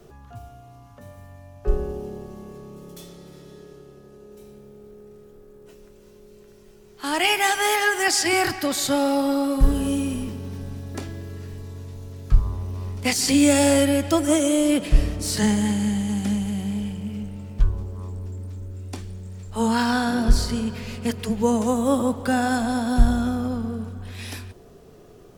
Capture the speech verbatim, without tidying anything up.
Arena del desierto soy, desierto de ser, oasis es tu boca.